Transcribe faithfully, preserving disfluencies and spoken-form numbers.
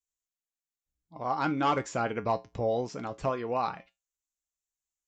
Well, I'm not excited about the polls, and I'll tell you why.